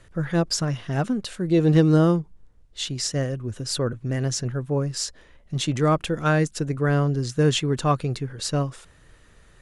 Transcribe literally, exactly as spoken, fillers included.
"Perhaps I haven't forgiven him, though," she said with a sort of menace in her voice, and she dropped her eyes to the ground as though she were talking to herself.